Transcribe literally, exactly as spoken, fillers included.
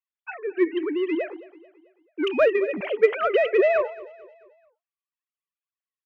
อ่านหนังสือพิมพ์วันนี้หรือยังหรือไม่หนังสือพิมพ์เป็นข่าวใหญ่ไปแล้ว